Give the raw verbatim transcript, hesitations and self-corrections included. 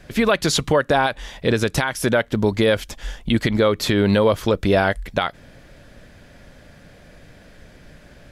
If you'd like to support that, it is a tax-deductible gift. You can go to noah flipiak dot com.